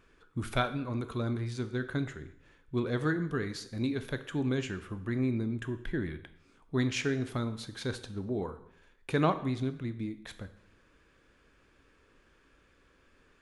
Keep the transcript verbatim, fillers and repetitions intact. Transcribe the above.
who fatten on the calamities of their country, will ever embrace any effectual measure for bringing them to a period, or ensuring final success to the war, cannot reasonably be expected.